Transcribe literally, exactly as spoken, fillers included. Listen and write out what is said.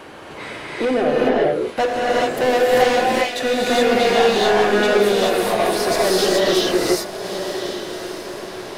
You know, but the to encourage you to suspension issues.